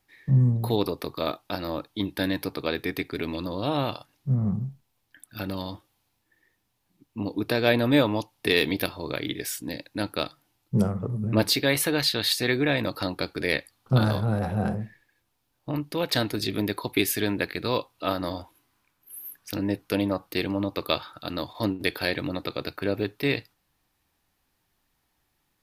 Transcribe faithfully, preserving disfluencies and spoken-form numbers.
うん、コードとかあのインターネットとかで出てくるものはうん。あのもう疑いの目を持って見た方がいいですね。なんかなるほどね。間違い探しをしてるぐらいの感覚で、あのはいはいはい。本当はちゃんと自分でコピーするんだけど、あのそのネットに載っているものとかあの本で買えるものとかと比べて